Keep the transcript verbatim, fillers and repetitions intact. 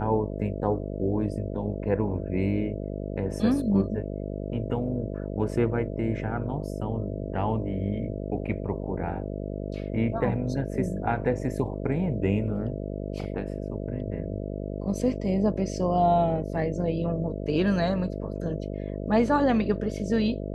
tal, tem tal coisa, então eu quero ver essas coisas. Uhum. Então você vai ter já a noção de onde ir, o que procurar. E Não, com termina se, certeza. até se surpreendendo, né? Até se surpreendendo. Com certeza a pessoa faz aí um roteiro, né? Muito importante. Mas olha, amiga, eu preciso ir.